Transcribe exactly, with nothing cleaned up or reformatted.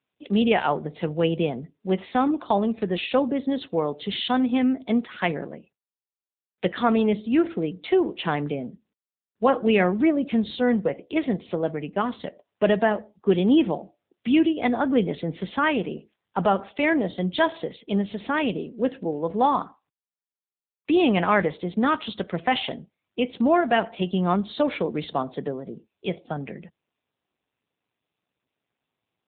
media outlets have weighed in, with some calling for the show business world to shun him entirely. The Communist Youth League, too, chimed in. What we are really concerned with isn't celebrity gossip, but about good and evil, beauty and ugliness in society, about fairness and justice in a society with rule of law. Being an artist is not just a profession, it's more about taking on social responsibility, it thundered.